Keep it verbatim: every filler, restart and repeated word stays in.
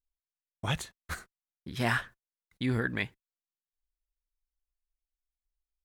What? Yeah, you heard me.